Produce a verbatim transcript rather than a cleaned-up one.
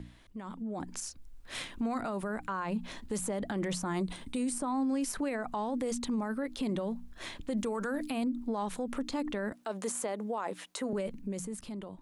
Not once. Moreover, I, the said undersigned, do solemnly swear all this to Margaret Kendall, the daughter and lawful protector of the said wife, to wit, Missus Kendall.